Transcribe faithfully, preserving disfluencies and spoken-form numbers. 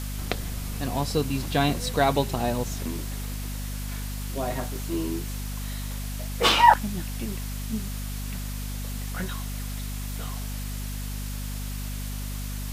And also these giant Scrabble tiles. Why I have the scenes. No, dude. Or no.